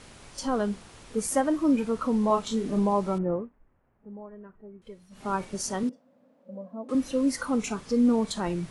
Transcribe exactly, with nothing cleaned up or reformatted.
Tell him the seven hundred will come marching into the Marlborough Mill the morning after he gives the five percent, and will help him through his contract in no time.